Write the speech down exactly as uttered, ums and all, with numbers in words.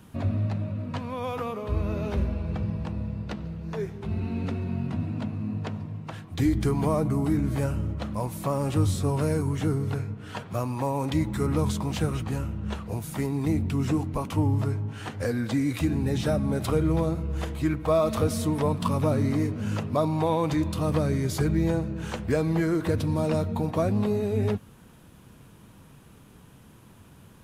Dites-moi d'où il vient, enfin je saurai où je vais. Maman dit que lorsqu'on cherche bien, on finit toujours par trouver. Elle dit qu'il n'est jamais très loin, qu'il part très souvent travailler. Maman dit travailler c'est bien, bien mieux qu'être mal accompagné.